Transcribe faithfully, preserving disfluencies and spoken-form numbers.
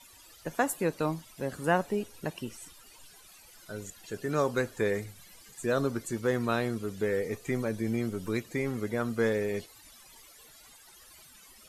תפסתי אותו והחזרתי לכיס. אז שתינו הרבה תה, ציירנו בצבעי מים ובעטים עדינים ובריטים וגם ב...